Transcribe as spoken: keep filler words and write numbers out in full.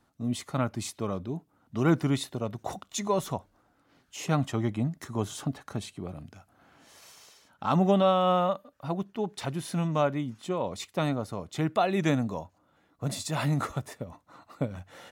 음식 하나 드시더라도 노래 들으시더라도 콕 찍어서 취향 저격인 그것을 선택하시기 바랍니다. 아무거나 하고 또 자주 쓰는 말이 있죠. 식당에 가서 제일 빨리 되는 거. 그건 진짜 아닌 것 같아요.